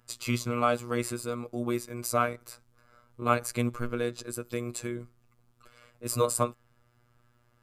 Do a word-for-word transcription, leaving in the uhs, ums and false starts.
Institutionalized racism always in sight. Light skin privilege is a thing too. It's not something